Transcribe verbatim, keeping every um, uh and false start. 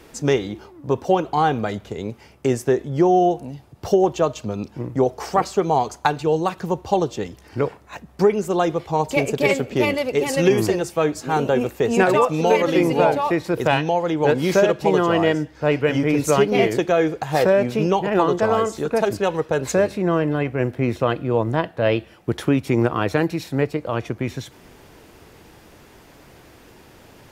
It's me. The point I'm making is that your yeah. poor judgment, mm. your crass remarks and your lack of apology no. brings the Labour Party get, into get, disrepute. Get, get, it's get losing us votes hand you, over fist. No, it's morally wrong. It's, it's morally wrong. You should apologise. Labour M Ps you continue like you, to go ahead. thirty, You've not apologised. You're totally unrepentant. thirty-nine Labour M Ps like you on that day were tweeting that I was anti-Semitic, I should be suspended.